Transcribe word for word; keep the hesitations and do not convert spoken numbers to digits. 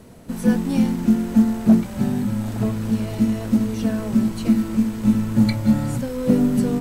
Za dnie w oknie ujrzałem Cię stojącą